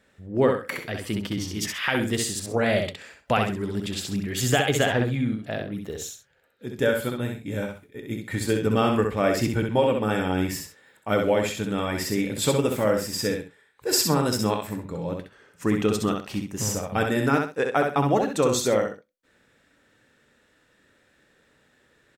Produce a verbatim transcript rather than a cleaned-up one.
work, I think, is is how this is read by the religious leaders. Is that is that how you uh, read this? Definitely, yeah. Because the, the man replies, he put mud on my eyes, I washed and now I see. And some of the Pharisees said, this man is not from God, for he does not keep the Sabbath. And then that, and what it does there,